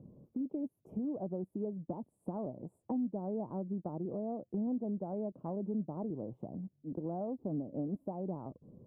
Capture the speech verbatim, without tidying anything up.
features two of Osea's best sellers, Undaria Algae Body Oil and Undaria Collagen Body Lotion. Glow from the inside out.